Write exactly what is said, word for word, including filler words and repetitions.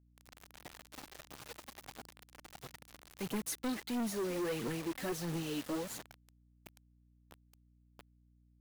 I get spooked easily lately because of the Eagles.